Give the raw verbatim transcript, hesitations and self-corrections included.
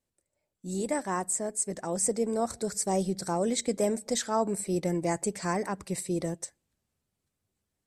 Jeder Radsatz wird außerdem noch durch zwei hydraulisch gedämpfte Schraubenfedern vertikal abgefedert.